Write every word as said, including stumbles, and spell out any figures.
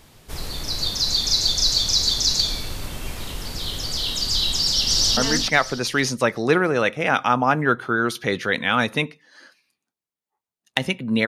I'm reaching out for this reason. It's like literally like, hey, I'm on your careers page right now. I think, I think